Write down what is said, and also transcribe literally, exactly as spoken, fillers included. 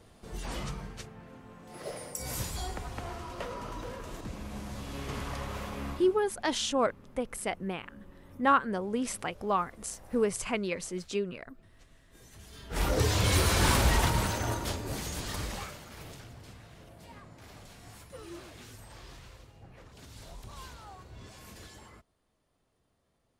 He was a short, thick-set man, not in the least like Lawrence, who was ten years his junior.